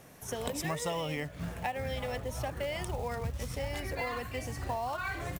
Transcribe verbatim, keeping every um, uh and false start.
cylinder. It's Marcelo here. I don't really know what this stuff is or what this is or what this is called,